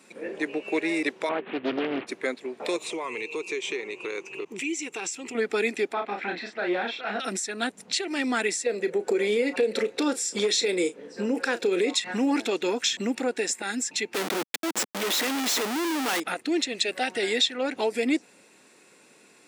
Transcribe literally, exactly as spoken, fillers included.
de bucurie, de pace, de liniște pentru toți oamenii, toți eșenii, cred că. Vizita Sfântului Părinte Papa Francisc la Iași a însemnat cel mai mare semn de bucurie pentru toți ieșenii, nu catolici, nu ortodoxi, nu protestanți, ci pentru toți ieșenii și nu numai. Atunci, în cetatea Ieșilor, au venit